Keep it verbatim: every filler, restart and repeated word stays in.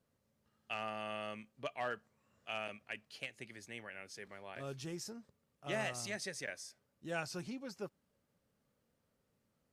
Um, but our, um, I can't think of his name right now to save my life. Uh, Jason? Yes, uh, yes, yes, yes. Yeah, so he was the